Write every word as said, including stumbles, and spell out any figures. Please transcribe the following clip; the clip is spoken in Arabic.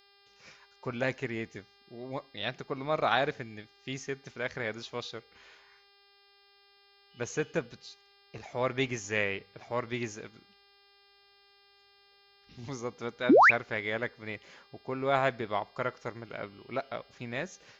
كلها كرييتيف و... يعني انت كل مرة عارف ان في ست في الاخر هي ديش فاشر. بس انت بت... الحوار بيجي ازاي الحوار بيجي ازاي بالظبط، انت قاعد مش عارف هي جايلك منين، وكل واحد بيبقى عبقري اكتر من اللي قبله. لا، وفي ناس